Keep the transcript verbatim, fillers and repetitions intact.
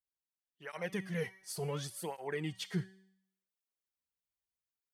やめてくれ、その術は俺に効く。